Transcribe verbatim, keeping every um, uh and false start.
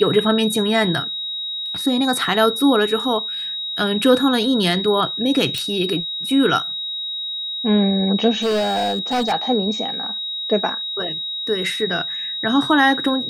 有这方面经验的，所以那个材料做了之后，嗯，折腾了一年多没给批，给拒了。嗯，就是造假太明显了，对吧？对对，是的。然后后来中